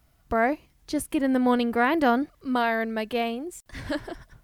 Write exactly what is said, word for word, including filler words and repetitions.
Bro, just getting the morning grind on. Myron my gains.